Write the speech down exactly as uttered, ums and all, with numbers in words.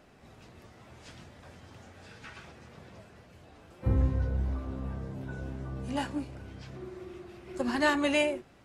يا لهوي، طب هنعمل ايه؟